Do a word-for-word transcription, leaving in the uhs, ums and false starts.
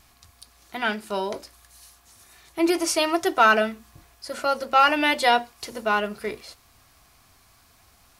and unfold, and do the same with the bottom, so fold the bottom edge up to the bottom crease.